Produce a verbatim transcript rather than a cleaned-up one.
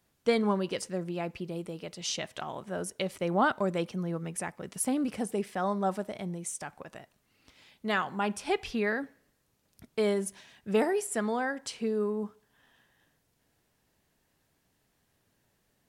Then when we get to their V I P day, they get to shift all of those if they want, or they can leave them exactly the same because they fell in love with it and they stuck with it. Now, my tip here is very similar to